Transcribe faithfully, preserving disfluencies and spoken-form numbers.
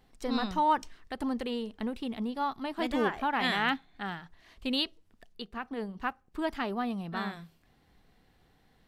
จะมาโทษรัฐมนตรีอนุทินอันนี้ก็ไม่ค่อยถูกเท่าไหร่นะอ่าทีนี้อีกพรรคหนึ่งพรรคเพื่อไทยว่ายังไงบ้าง